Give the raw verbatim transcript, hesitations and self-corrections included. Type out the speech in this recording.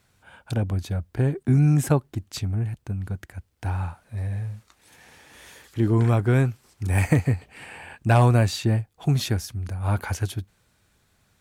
할아버지 앞에 응석기침을 했던 것 같다. 네. 그리고 음악은 네 나훈아 씨의 홍시였습니다. 아, 가사 좋,